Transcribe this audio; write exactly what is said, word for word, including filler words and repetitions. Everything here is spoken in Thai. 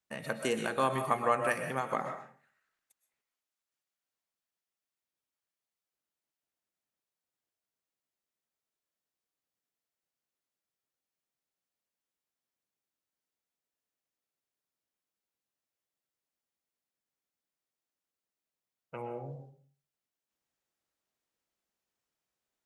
ชัดเจนแล้วก็มีความร้อนแรงที่มากกว่าโอ้